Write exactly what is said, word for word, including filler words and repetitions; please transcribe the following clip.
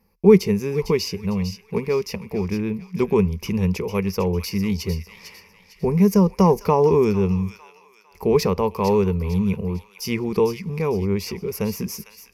我以前是会写那种，我应该有讲过，就是如果你听很久的话，就知道我其实以前，我应该知道到高二的国小到高二的每一年，我几乎都应该我有写个三四十